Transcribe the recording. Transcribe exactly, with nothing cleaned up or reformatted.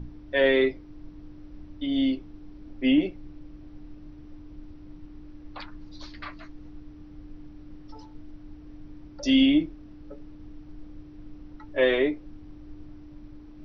A, E, B. D, A,